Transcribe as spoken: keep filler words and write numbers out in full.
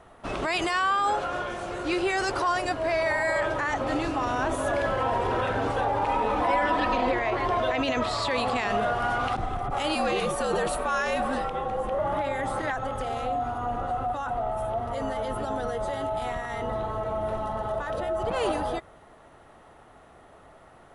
Right now, you hear the calling of prayer at the new mosque. I don't know if you can hear it. I mean, I'm sure you can. Anyway, so there's five prayers throughout the day in the Islam religion, and five times a day you hear